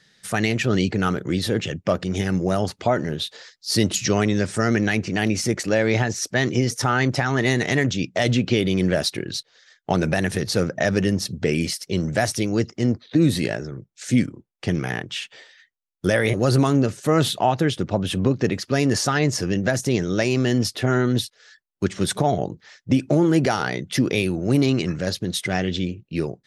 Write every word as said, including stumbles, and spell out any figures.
financial and economic research at Buckingham Wealth Partners. Since joining the firm in nineteen ninety-six, Larry has spent his time, talent, and energy educating investors on the benefits of evidence-based investing with enthusiasm few can match. Larry was among the first authors to publish a book that explained the science of investing in layman's terms, which was called The Only Guide to a Winning Investment Strategy You'll